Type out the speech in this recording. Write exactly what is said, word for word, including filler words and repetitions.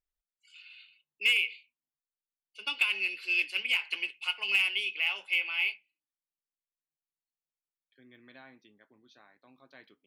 นี่ฉันต้องการเงินคืนฉันไม่อยากจะไปพักโรงแรมนี้อีกแล้วโอเคไหมคืนเงินไม่ได้จริงๆครับคุณผู้ชายต้องเข้าใจจุด